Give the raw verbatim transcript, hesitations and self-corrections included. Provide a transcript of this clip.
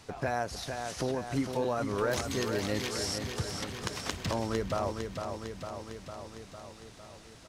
The past four people I've arrested, and it's only about